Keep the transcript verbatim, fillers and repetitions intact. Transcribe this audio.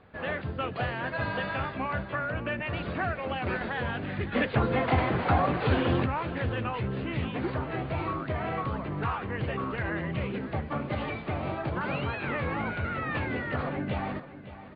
They're so bad, they've got more fur than any turtle ever had. They're stronger than O T. Stronger than O T. Stronger than dirt. Stronger than dirt.